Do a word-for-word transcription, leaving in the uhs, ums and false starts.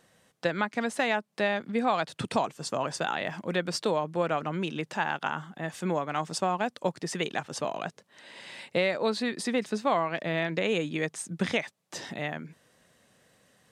Man kan väl säga att vi har ett totalförsvar i Sverige och det består både av de militära förmågorna av försvaret och det civila försvaret. Och civilt försvar, det är ju ett brett